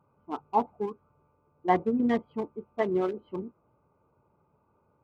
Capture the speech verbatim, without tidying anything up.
Entre autres, la domination espagnole sur l'Italie.